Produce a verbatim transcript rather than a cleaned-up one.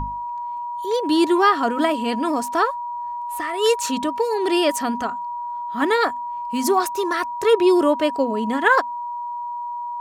यी बिरुवाहरूलाई हेर्नुहोस् त, साह्रै छिटो पो उम्रिएछन् त! हन हिजो अस्ति मात्रै बिउ रोपेको होइन र?